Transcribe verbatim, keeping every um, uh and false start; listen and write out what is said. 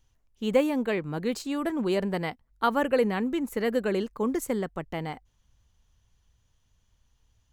இதயங்கள் மகிழ்ச்சியுடன் உயர்ந்தன, அவர்களின் அன்பின் சிறகுகளில் கொண்டு செல்லப்பட்டன.